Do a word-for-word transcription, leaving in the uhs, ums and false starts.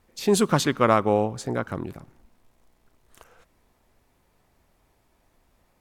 친숙하실 거라고 생각합니다.